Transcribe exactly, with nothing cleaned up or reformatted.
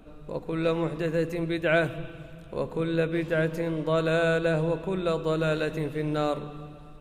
وكل محدثة بدعة وكل بدعة ضلالة وكل ضلالة في النار.